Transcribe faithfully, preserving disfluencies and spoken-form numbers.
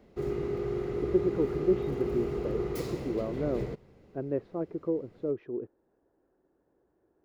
The physical conditions of these states are pretty well known, and their psychical and social effects